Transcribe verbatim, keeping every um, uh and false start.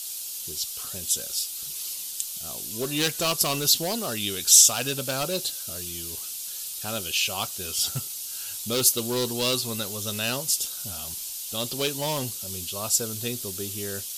his princess. Uh, what are your thoughts on this one? Are you excited about it? Are you kind of as shocked as most of the world was when it was announced? Um, don't have to wait long. I mean, July seventeenth will be here